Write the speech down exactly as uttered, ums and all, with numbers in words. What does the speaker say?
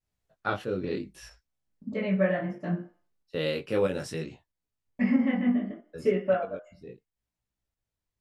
Applegate. Jennifer Aniston. Sí, qué buena serie. Sí, está. Espectacular serie.